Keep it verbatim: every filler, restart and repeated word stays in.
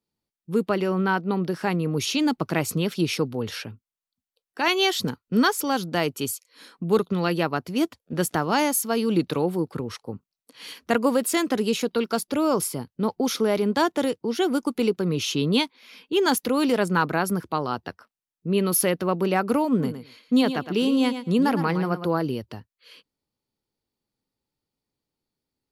— выпалил на одном дыхании мужчина, покраснев еще больше. «Конечно, наслаждайтесь», — буркнула я в ответ, доставая свою литровую кружку. Торговый центр еще только строился, но ушлые арендаторы уже выкупили помещение и настроили разнообразных палаток. Минусы этого были огромны: ни отопления, ни нормального туалета.